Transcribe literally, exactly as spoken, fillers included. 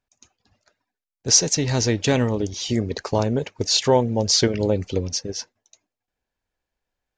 The city has a generally humid climate with strong monsoonal influences.